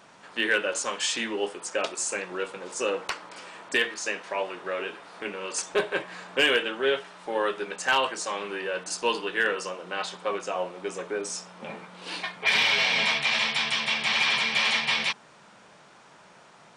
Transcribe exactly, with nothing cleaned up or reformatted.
If you hear that song She-Wolf, it's got the same riff, and it's a uh, Dave Mustaine probably wrote it. Who knows? But anyway, the riff for the Metallica song, the uh, Disposable Heroes, on the Master of Puppets album, it goes like this.